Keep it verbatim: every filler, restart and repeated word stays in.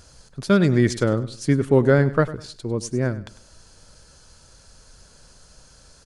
Concerning these terms, see the foregoing preface towards the end.